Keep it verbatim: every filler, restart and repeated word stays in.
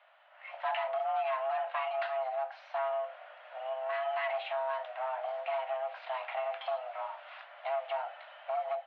I thought I was thinking I'm going to find him when he looks so malnourished or what, bro. This guy looks like Real King, bro. No joke. He's the